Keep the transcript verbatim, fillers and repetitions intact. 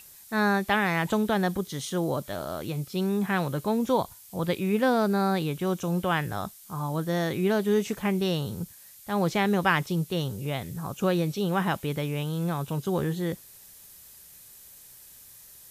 那当然啊，中断的不只是我的眼睛和我的工作，我的娱乐呢也就中断了啊、哦。我的娱乐就是去看电影，但我现在没有办法进电影院、哦、除了眼睛以外还有别的原因哦。总之我就是